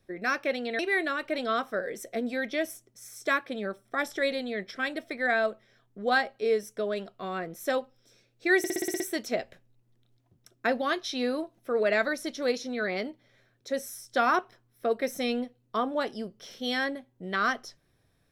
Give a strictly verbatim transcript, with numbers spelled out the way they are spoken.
you're not getting interviews, maybe you're not getting offers, and you're just stuck and you're frustrated and you're trying to figure out what is going on. So here's the tip. I want you, for whatever situation you're in, to stop focusing on what you can not